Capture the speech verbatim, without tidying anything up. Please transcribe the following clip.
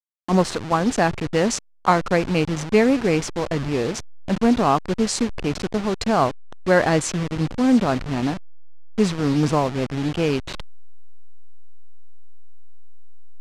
Almost at once after this, Arkwright made his very graceful adieus and went off with his suitcase to the hotel, where, as he had informed Aunt Hannah, his room was already engaged.